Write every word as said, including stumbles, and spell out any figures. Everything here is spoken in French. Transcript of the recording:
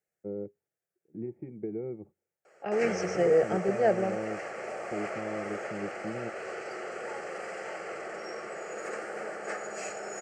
heu, laisser une belle œuvre, Ah oui, ça heu, c'est fallait indéniable, hein. pas fallait pas laisser tomber plus long.